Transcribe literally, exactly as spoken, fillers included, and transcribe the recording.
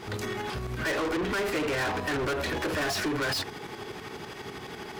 I opened my Fig app and looked at the fast food restaurant.